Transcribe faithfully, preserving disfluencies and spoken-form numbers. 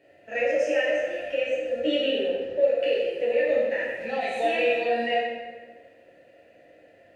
Redes sociales, que es divino. ¿Por qué? Te voy a contar. No, es